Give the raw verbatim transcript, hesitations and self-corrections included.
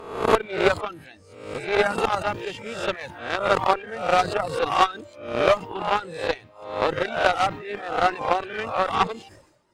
पर media conference वज़ीर आज़म आज़ाद कश्मीर समेत मेंबर पार्लियामेंट राजा अफजल खान, कुर्बान हुसैन और बड़ी तादाद में मेंबरान पार्लियामेंट और अहम